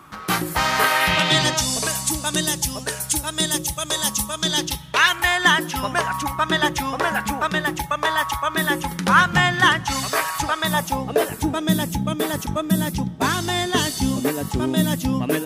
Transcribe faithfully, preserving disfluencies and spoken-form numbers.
Chúpamela, chúpamela, chúpamela, chúpamela, chúpamela, chúpamela, chúpamela, chúpamela, chúpamela, chúpamela, chúpamela, chúpamela, chúpamela, chúpamela, chúpamela, chúpamela, chúpamela, chúpamela, chúpamela, chúpamela, chúpamela, chúpamela, chúpamela,